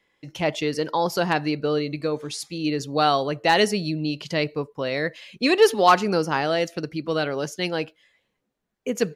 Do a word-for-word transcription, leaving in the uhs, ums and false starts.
catches and also have the ability to go for speed as well. Like that is a unique type of player. Even just watching those highlights for the people that are listening, like it's a